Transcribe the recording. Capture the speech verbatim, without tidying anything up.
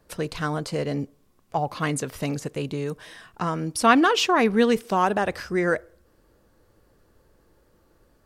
talented in all kinds of things that they do. Um, so I'm not sure I really thought about a career